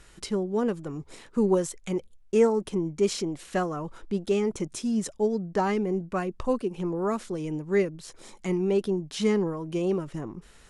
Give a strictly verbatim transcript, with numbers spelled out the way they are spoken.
till one of them, who was an ill-conditioned fellow, began to tease old Diamond by poking him roughly in the ribs and making general game of him.